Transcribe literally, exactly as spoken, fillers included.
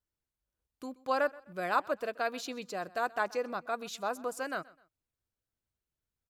तूं परत वेळापत्रकाविशीं विचारता ताचेर म्हाका विश्वास बसना.